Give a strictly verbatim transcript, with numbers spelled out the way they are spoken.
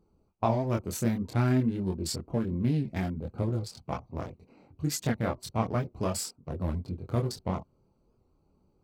All at the same time, you will be supporting me and Dakota Spotlight. Please check out Spotlight Plus by going to Dakota Spotlight.